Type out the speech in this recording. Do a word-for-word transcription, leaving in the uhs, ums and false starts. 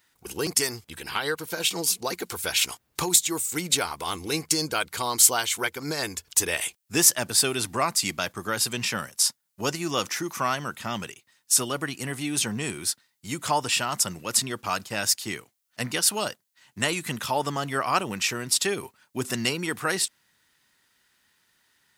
With LinkedIn, you can hire professionals like a professional. Post your free job on linkedin dot com slash recommend today. This episode is brought to you by Progressive Insurance. Whether you love true crime or comedy, celebrity interviews or news, you call the shots on what's in your podcast queue. And guess what? Now you can call them on your auto insurance too with the Name Your Price.